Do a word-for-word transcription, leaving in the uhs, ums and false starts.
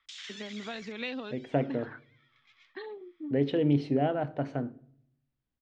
Me me pareció lejos. Exacto. De hecho, de mi ciudad hasta San,